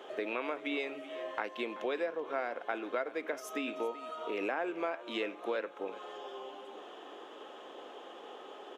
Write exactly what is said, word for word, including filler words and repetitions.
tema más bien a quien puede arrojar al lugar de castigo el alma y el cuerpo.